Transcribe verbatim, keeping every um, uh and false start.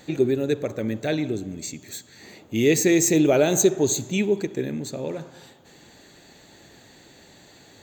el gobierno departamental y los municipios. Y ese es el balance positivo que tenemos ahora.